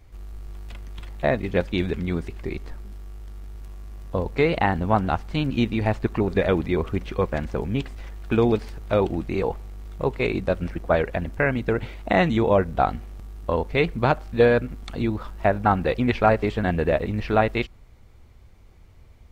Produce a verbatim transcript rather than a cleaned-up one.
And you just give the music to it. Okay, and one last thing is you have to close the audio switch open, so mix close audio. Okay, it doesn't require any parameter, and you are done. Okay, but the, you have done the initialization and the initialization